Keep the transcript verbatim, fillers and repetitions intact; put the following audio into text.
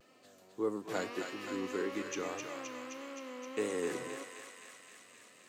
Whoever packed it didn't do a very good job. And